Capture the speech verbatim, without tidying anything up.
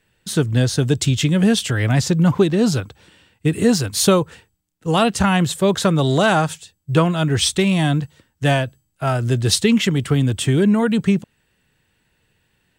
of the teaching of history. And I said, no, it isn't. It isn't. So a lot of times folks on the left don't understand that uh, the distinction between the two, and nor do people